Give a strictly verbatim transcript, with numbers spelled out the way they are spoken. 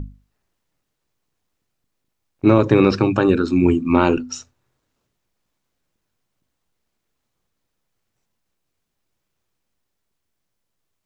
No, tengo unos compañeros muy malos.